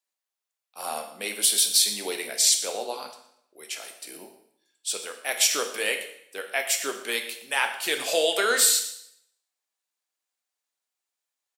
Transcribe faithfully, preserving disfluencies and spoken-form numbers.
Uh, Mavis is insinuating I spill a lot, which I do. So they're extra big. They're extra big napkin holders.